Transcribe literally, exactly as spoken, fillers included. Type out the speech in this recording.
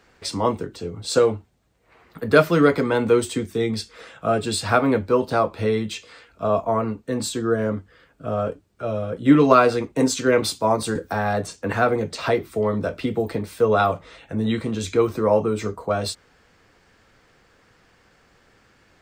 next month or two. So I definitely recommend those two things. Uh, just having a built out page uh, on Instagram, uh, uh, utilizing Instagram sponsored ads, and having a type form that people can fill out. And then you can just go through all those requests.